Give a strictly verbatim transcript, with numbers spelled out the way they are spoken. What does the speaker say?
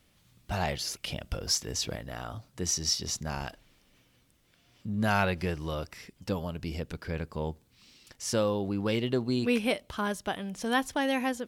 but I just can't post this right now. This is just not, not a good look. Don't want to be hypocritical. So we waited a week. We hit pause button. So that's why there has